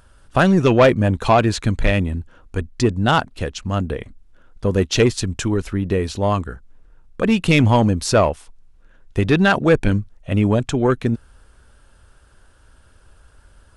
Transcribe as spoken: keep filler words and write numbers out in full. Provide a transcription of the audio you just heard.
Finally the white men caught his companion, but did not catch Monday, though they chased him two or three days longer. But he came home himself. They did not whip him, and he went to work in